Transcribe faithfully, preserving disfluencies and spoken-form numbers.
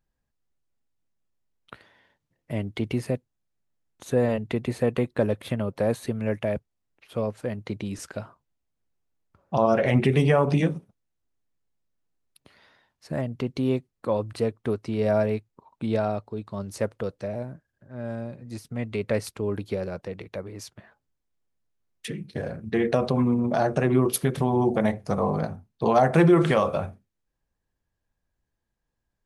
Entity set से entity set एक collection होता है सिमिलर टाइप्स ऑफ एंटिटीज का। और एंटिटी क्या होती है? सर एंटिटी एक ऑब्जेक्ट होती है और एक या कोई कॉन्सेप्ट होता है अ, जिसमें डेटा स्टोर किया जाता है डेटाबेस में। ठीक है, डेटा तुम एट्रीब्यूट्स के थ्रू कनेक्ट करोगे, तो एट्रीब्यूट क्या होता है?